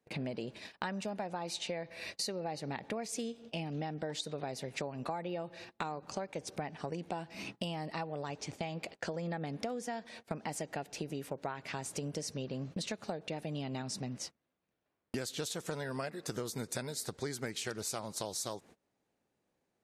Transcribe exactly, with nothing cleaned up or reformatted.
Committee. I'm joined by Vice Chair Supervisor Matt Dorsey and Member Supervisor Jordan Guardio. Our clerk is Brent Halipa, and I would like to thank Kalina Mendoza from S F Gov T V for broadcasting this meeting. Mister Clerk, do you have any announcements? Yes, just a friendly reminder to those in attendance to please make sure to silence all cell